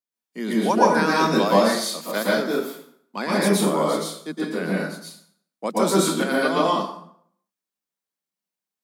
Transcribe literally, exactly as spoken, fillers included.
Is watered down advice effective? My answer was, it depends. What does it depend on?